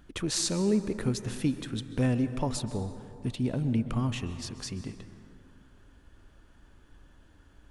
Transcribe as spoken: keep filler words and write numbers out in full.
It was solely because the feat was barely possible that he only partially succeeded.